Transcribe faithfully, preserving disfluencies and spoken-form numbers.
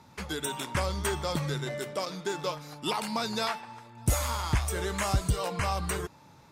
La magna, tere magno, mamma.